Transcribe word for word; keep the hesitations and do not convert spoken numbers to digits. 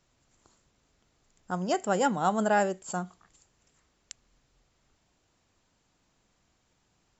а мне твоя мама нравится